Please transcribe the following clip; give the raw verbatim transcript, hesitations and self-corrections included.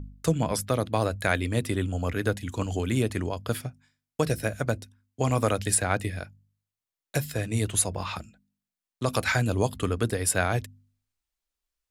ثم أصدرت بعض التعليمات للممرضة الكونغولية الواقفة وتثاءبت ونظرت لساعتها. الثانية صباحاً. لقد حان الوقت لبضع ساعات